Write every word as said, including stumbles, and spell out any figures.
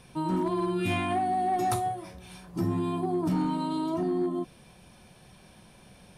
Ooh, yeah. Ooh.